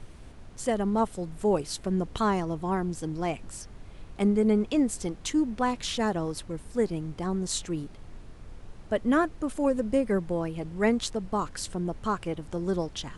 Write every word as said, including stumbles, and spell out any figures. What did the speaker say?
said a muffled voice from the pile of arms and legs, and in an instant two black shadows were flitting down the street. But not before the bigger boy had wrenched the box from the pocket of the little chap.